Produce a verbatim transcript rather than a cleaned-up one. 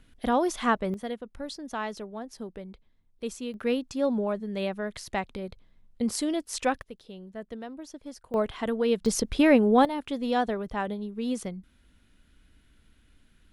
It always happens that if a person's eyes are once opened, they see a great deal more than they ever expected, and soon it struck the king that the members of his court had a way of disappearing one after the other without any reason.